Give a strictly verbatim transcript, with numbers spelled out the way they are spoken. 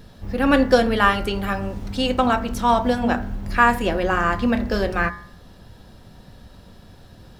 คือถ้ามันเกินเวลาจริงๆทางพี่ต้องรับผิดชอบเรื่องแบบค่าเสียเวลาที่มันเกินมา